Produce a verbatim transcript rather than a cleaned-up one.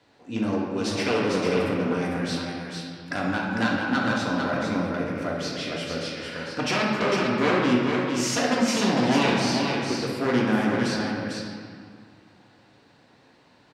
you know, was chose away from the Niners. Um, not, not, not much longer, I think like five or six years first. But John Projan Brody, seventeen years with the forty-niners.